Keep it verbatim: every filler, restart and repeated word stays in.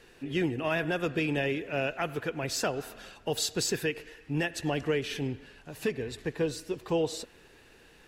Union. I have never been an uh, advocate myself of specific net migration uh, figures because, of course,